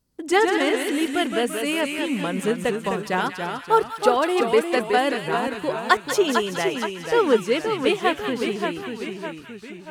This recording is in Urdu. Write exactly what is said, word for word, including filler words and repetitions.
جب میں سلیپر بس سے اپنی منزل تک پہنچا اور چوڑے بستر پر رات کو اچھی نیند آئی تو مجھے بے حد خوشی ہوئی۔